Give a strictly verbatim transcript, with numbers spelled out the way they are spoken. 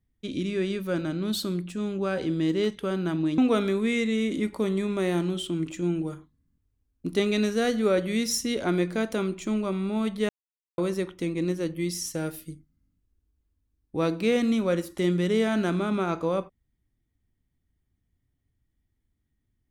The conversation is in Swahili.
iliyoiva na nusu mchungwa imeletwa na mwenye mchungwa miwili iko nyuma ya nusu mchungwa. Mtengenezaji wa juisi amekata mchungwa mmoja aweze kutengeneza juisi safi. Wageni walitembelea na mama akawapa